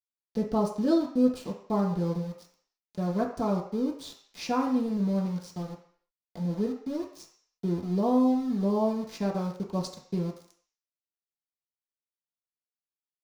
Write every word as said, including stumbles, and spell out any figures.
They passed little groups of farm buildings, their reptile roots shining in the morning sun, and the windmills threw long, long shadows across the fields.